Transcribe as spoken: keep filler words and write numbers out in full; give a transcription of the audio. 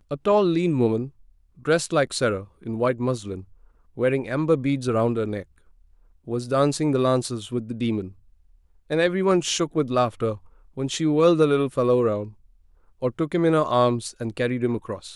A tall, lean woman, dressed like Sarah in white muslin, wearing amber beads around her neck, was dancing the lances with the demon, and everyone shook with laughter when she whirled the little fellow around, or took him in her arms and carried him across.